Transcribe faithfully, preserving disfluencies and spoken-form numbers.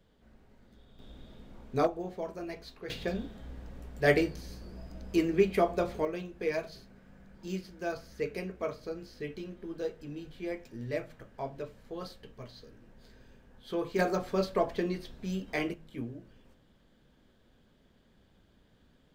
Now go for the next question, that is, in which of the following pairs is the second person sitting to the immediate left of the first person? So here the first option is P and Q.